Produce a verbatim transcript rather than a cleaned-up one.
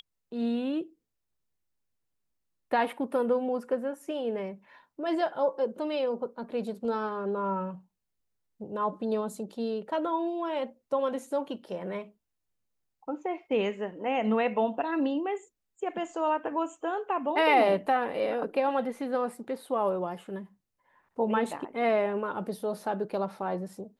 e tá escutando músicas assim, né? Mas eu, eu- eu também eu acredito na, na, na opinião assim que cada um é, toma a decisão que quer, né? Com certeza, né? Não é bom para mim, mas se a pessoa lá tá gostando, tá bom É, também. tá, é, que é uma decisão assim pessoal, eu acho, né? Por mais que Verdade. é, uma, a pessoa sabe o que ela faz, assim.